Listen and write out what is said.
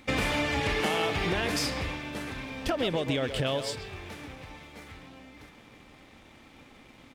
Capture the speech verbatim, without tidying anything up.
Uh, Max, tell me about the Arkells.